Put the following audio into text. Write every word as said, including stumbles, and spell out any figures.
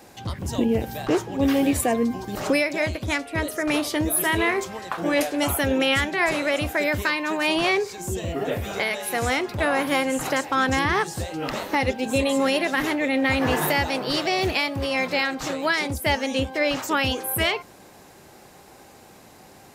We have one ninety-seven. We are here at the Camp Transformation Center with Miss Amanda. Are you ready for your final weigh-in? Excellent. Go ahead and step on up. Had a beginning weight of one hundred ninety-seven even, and we are down to one seventy-three point six.